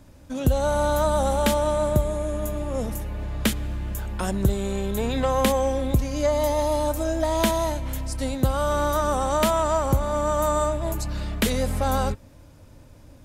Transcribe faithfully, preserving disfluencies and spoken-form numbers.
Love, I'm leaning on the everlasting arms. If I